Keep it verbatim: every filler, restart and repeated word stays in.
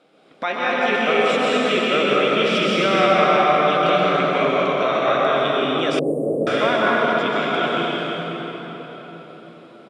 Понятие все-таки не себя, не как бы, не с памятники.